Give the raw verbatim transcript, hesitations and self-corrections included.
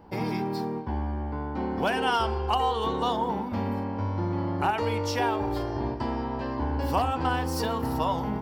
When I'm all alone, I reach out for my cell phone.